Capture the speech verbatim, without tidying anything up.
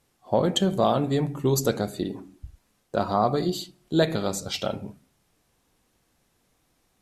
Heute waren wir im Klostercafe, da habe ich Leckeres erstanden.